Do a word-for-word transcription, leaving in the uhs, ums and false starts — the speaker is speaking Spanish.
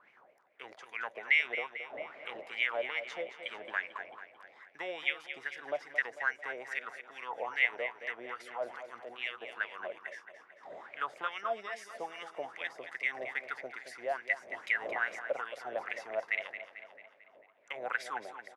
el chocolate negro, el que lleva leche y el blanco. De ellos, quizás el más interesante es el oscuro o negro debido a su alto contenido de flavonoides. Los flavonoides son unos compuestos que tienen efectos antioxidantes y que además reducen la presión arterial. En resumen,